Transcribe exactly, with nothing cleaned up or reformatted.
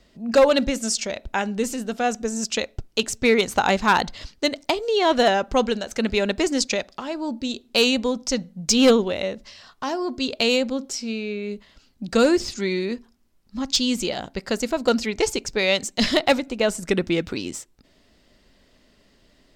go on a business trip and this is the first business trip experience that I've had, then any other problem that's going to be on a business trip, I will be able to deal with. I will be able to go through much easier, because if I've gone through this experience, everything else is going to be a breeze.